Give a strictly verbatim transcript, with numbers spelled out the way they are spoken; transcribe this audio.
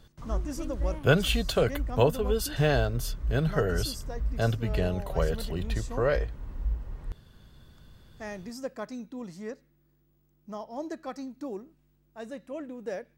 Then she took both of his hands in hers and began quietly to pray. And this is the cutting tool here. Now on the cutting tool, as I told you that